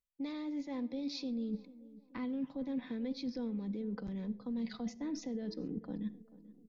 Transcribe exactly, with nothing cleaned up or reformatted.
نه عزیزم بنشینین. الان خودم همه چیزو آماده میکنم. کمک خواستم صداتون میکنم.